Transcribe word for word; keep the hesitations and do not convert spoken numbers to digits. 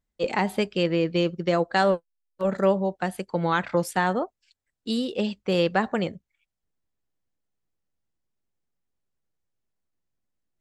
eh, hace que de, de, de ahogado rojo pase como a rosado y este, vas poniendo.